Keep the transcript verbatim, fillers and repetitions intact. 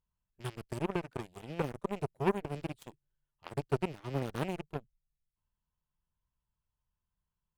நம்ம தெருவில் இருக்கிற எல்லாருக்கும் இந்த கோவிட் வந்துருச்சு. அடுத்தது நாமளா தான் இருப்போம்.